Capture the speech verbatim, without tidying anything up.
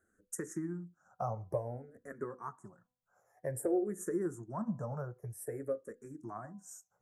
tissue, um, bone, and or ocular. And so what we say is one donor can save up to eight lives